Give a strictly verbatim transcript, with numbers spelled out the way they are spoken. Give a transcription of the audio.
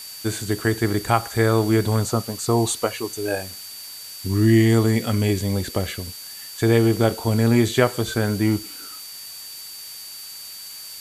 This is the Creativity Cocktail. We are doing something so special today. Really amazingly special. Today we've got Cornelius Jefferson, the